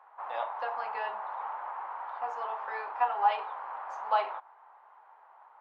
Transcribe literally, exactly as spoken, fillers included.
Yeah. Definitely good. Has a little fruit, kind of light. It's light.